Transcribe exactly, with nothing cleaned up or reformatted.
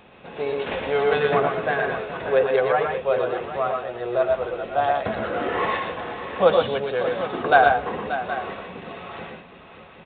See, you really want to stand with your right foot in the front and your left foot in the back. Push with your left.